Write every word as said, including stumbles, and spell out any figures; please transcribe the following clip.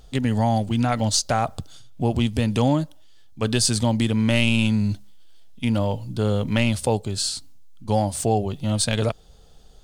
get me wrong, we're not going to stop what we've been doing, but this is going to be the main, you know, the main focus going forward. You know what I'm saying? 'Cause I,